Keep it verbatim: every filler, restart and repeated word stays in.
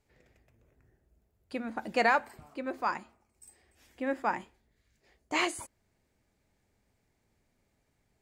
Give me five. Get up. Give me five. Give me five. That's